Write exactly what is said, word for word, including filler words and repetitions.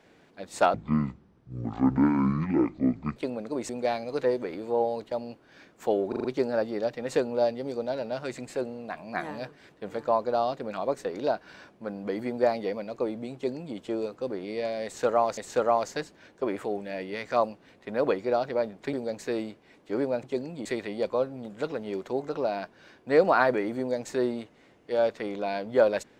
Em sợ. Ừ. Mình phải để ý là con cái chân mình có bị sưng gan, nó có thể bị vô trong phù cái, cái chân hay là gì đó thì nó sưng lên, giống như cô nói là nó hơi sưng sưng nặng nặng á, thì mình phải coi cái đó. Thì mình hỏi bác sĩ là mình bị viêm gan vậy mà nó có bị biến chứng gì chưa, có bị uh, cirrhosis, có bị phù nề gì hay không. Thì nếu bị cái đó thì ba thứ viêm gan C, chữa viêm gan chứng gì C thì giờ có rất là nhiều thuốc, rất là nếu mà ai bị viêm gan C uh, thì là giờ là